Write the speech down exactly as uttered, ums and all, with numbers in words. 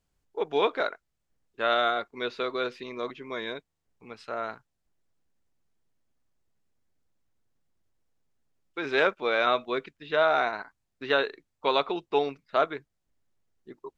Pô, boa, cara. Já começou agora assim, logo de manhã. Começar. Pois é, pô, é uma boa que tu já, tu já coloca o tom, sabe?